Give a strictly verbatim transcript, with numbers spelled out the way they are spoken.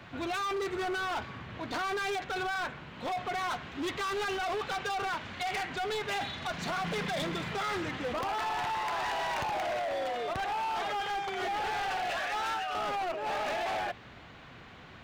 गुलाम लिख देना, उठाना ये तलवार, खोपड़ा निकालना लहू का दौरा, एक एक जमी पे और छाती पे हिंदुस्तान लिख देना।